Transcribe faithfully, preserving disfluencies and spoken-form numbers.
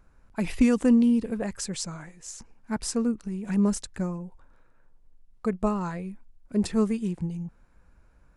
I feel the need of exercise. Absolutely, I must go. Goodbye until the evening.